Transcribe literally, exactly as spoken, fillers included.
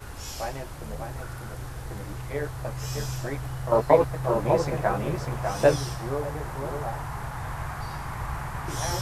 finance committee, finance committee, air, like air freight, or Republican, or Mason County, Mason County, says zero limit.